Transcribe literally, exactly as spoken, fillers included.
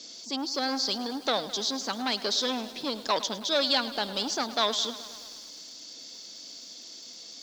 心酸谁能懂？只是想买个生鱼片，搞成这样，但没想到是。